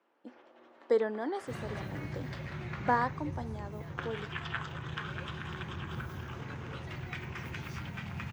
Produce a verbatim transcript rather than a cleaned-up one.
pero no necesariamente va acompañado por